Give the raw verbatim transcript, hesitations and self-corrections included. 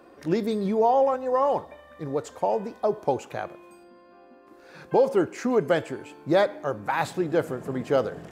leaving you all on your own in what's called the outpost cabin. Both are true adventures, yet are vastly different from each other.